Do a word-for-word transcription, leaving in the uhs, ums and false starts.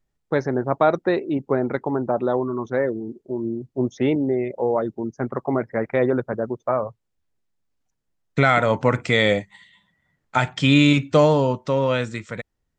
pues en esa parte y pueden recomendarle a uno, no sé, un, un, un cine o algún centro comercial que a ellos les haya gustado. Claro, porque aquí todo, todo es diferente.